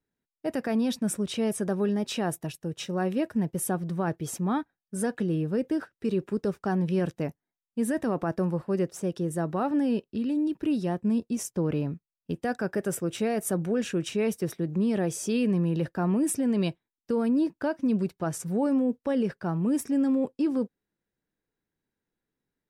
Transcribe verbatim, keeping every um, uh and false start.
Это, конечно, случается довольно часто, что человек, написав два письма, заклеивает их, перепутав конверты. Из этого потом выходят всякие забавные или неприятные истории. И так как это случается большую частью с людьми рассеянными и легкомысленными, то они как-нибудь по-своему, по-легкомысленному и вы